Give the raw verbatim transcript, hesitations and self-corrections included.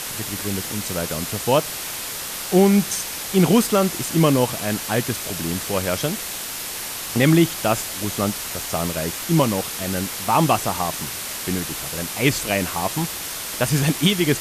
wird gegründet und so weiter und so fort. Und in Russland ist immer noch ein altes Problem vorherrschend, nämlich dass Russland, das Zarenreich, immer noch einen Warmwasserhafen benötigt hat, einen eisfreien Hafen. Das ist ein ewiges